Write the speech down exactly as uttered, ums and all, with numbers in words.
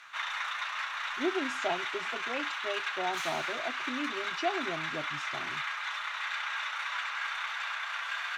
Rubenstein is the great-great-granddaughter of comedian Jillian Rubenstein.